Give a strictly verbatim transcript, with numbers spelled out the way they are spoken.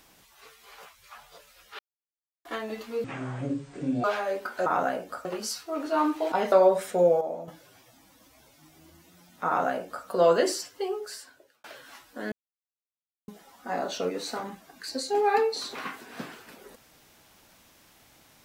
And it will be like, uh, like this, for example. I thought for uh, like clothes things. And I'll show you some accessories.